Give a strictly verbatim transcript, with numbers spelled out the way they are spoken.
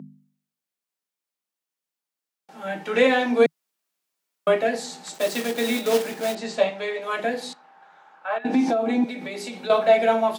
Uh, today I am going to inverters, specifically low frequency sine wave inverters. I will be covering the basic block diagram of